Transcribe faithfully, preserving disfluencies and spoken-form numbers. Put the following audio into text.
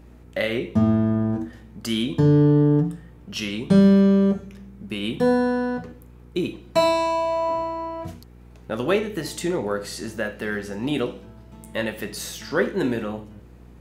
A, D, G, B, E. Now the way that this tuner works is that there is a needle, and if it's straight in the middle,